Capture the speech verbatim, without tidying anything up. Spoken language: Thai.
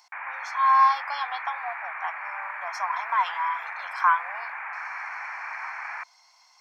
ไม่ใช่ก็ยังไม่ต้องโมโหแป๊บนึงเดี๋ยวส่งให้ใหม่ไงอีกครั้ง